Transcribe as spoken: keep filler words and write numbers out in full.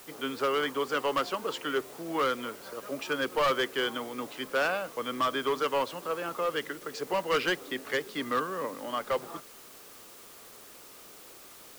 De nous servir avec d'autres informations parce que le coût euh, ne ça fonctionnait pas avec euh, nos, nos critères. On a demandé d'autres informations, on travaille encore avec eux. Fait que c'est pas un projet qui est prêt, qui est mûr. On a encore beaucoup de